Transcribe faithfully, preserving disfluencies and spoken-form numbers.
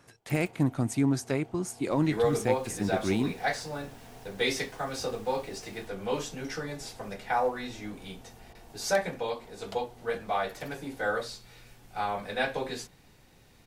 tech and consumer staples, the only two sectors in the green. Excellent. The basic premise of the book is to get the most nutrients from the calories you eat. The second book is a book written by Timothy Ferriss, um, and that book is